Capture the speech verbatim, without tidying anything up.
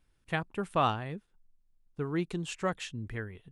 Chapter five, The Reconstruction Period.